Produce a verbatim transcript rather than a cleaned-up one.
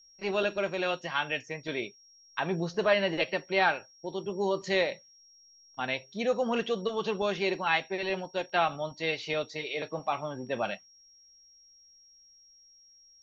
বলে করে ফেলে হচ্ছে হান্ড্রেড সেঞ্চুরি। আমি বুঝতে পারি না যে একটা প্লেয়ার কতটুকু হচ্ছে মানে কিরকম হলে চোদ্দ বছর বয়সে এরকম আইপিএল এর মতো একটা মঞ্চে সে হচ্ছে এরকম পারফরমেন্স দিতে পারে।